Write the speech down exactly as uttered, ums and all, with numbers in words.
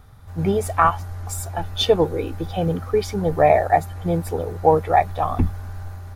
These acts of chivalry became increasingly rare as the Peninsular War dragged on.